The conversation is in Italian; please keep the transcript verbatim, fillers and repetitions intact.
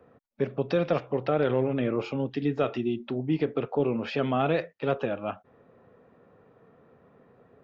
Per poter trasportare l'oro nero sono utilizzati dei tubi che percorrono sia mare che la terra.